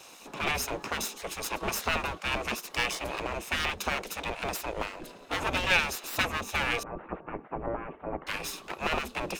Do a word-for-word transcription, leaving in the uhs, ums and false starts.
Police and prosecutors have mishandled the investigation and unfairly targeted an innocent man. Over the years, several theories have been emerged from the case, but none have been definitive.